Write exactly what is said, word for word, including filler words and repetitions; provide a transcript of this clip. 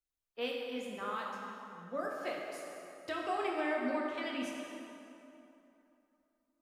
It is not worth it. Don't go anywhere. More Kennedys.